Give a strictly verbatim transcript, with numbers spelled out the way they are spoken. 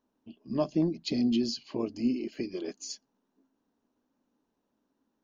Nothing changes for the Federates.